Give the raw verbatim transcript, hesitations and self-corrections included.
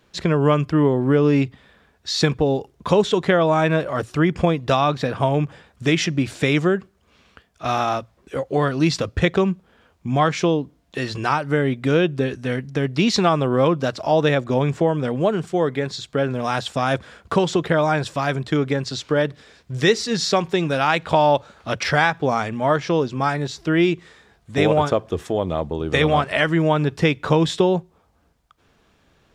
Just going to run through a really simple. Coastal Carolina are three-point dogs at home. They should be favored, uh, or, or at least a pick 'em. Marshall is not very good. They're, they're they're decent on the road. That's all they have going for them. They're one and four against the spread in their last five. Coastal Carolina is five and two against the spread. This is something that I call a trap line. Marshall is minus three. They four, want it's up to four now. Believe it. They or want not. everyone to take Coastal.